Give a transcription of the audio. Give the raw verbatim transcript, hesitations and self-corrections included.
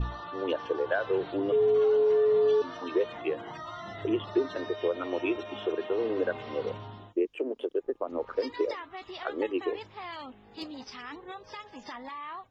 muy acelerado, uno muy bestia. Ellos piensan que se van a morir y sobre todo un gran miedo. De hecho, muchas veces van a urgencias al médico.